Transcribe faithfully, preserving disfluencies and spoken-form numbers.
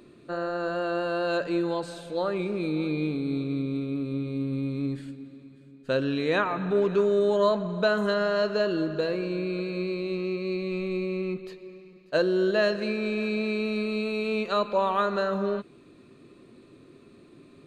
والصيف فليعبدوا رب هذا البيت الذي أطعمهم